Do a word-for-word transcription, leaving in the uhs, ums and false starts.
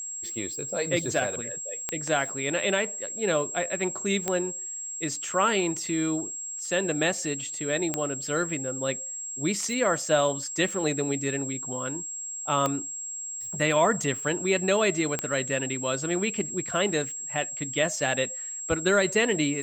excuse. The Titans exactly. just had a bad day. Exactly. And, and I, you know, I, I think Cleveland is trying to send a message to anyone observing them. Like, we see ourselves differently than we did in week one. Um, they are different. We had no idea what their identity was. I mean, we could, we kind of had, could guess at it, but their identity